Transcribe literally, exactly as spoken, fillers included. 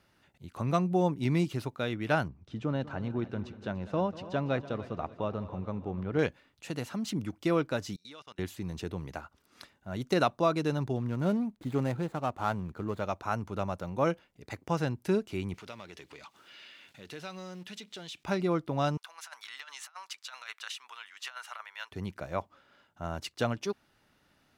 이 건강보험 임의 계속가입이란 기존에 다니고 있던 직장에서 직장가입자로서 납부하던 건강보험료를 최대 삼십육 개월까지 이어서 낼 수 있는 제도입니다. 아, 이때 납부하게 되는 보험료는 기존에 회사가 반, 근로자가 반 부담하던 걸 백 퍼센트 개인이 부담하게 되고요. 대상은 퇴직 전 십팔 개월 동안 통산 일 년 이상 직장가입자 신분을 유지한 사람이면 되니까요. 아, 직장을 쭉